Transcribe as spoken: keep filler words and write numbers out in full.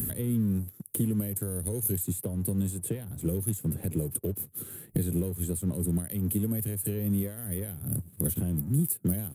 één kilometer hoger is die stand, dan is het ja, is logisch, want het loopt op. Is het logisch dat zo'n auto maar één kilometer heeft gereden in een jaar? Ja, waarschijnlijk niet. Maar ja,